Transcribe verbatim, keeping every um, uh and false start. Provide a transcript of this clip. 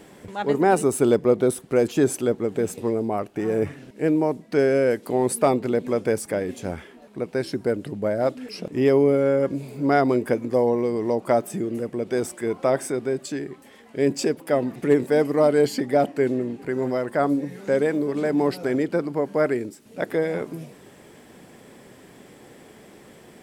Urmează să le plătesc precis, le plătesc până martie. În mod constant le plătesc aici. Plătesc și pentru băiat. Eu mai am încă două locații unde plătesc taxe, deci încep cam prin februarie și gata în primăvară. Cam terenurile moștenite după părinți. Dacă